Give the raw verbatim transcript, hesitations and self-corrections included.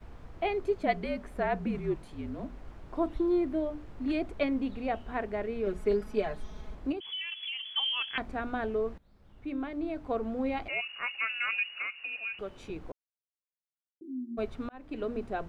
En tich adek saa abiriyo otieno, koth nyidho, liet en digri apar gariyo Celsius. Ng'ich ata malo, pi manie kor muya gochiko. Ng'wech mar kilomita